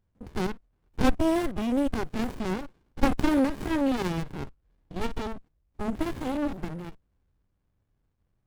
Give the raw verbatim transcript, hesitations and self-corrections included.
ہتھیار دینے کا فیصلہ اچانک سامنے آیا تھا، لیکن ان کا خیال بنا